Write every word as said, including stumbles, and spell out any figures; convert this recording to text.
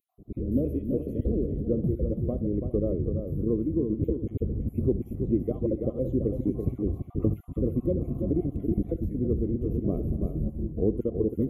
Además, durante la campaña electoral, Rodrigo Lucho dijo que llegaba a su presidencia. Los traficantes habrían que cuidarse de los delitos humanos. Otra promesa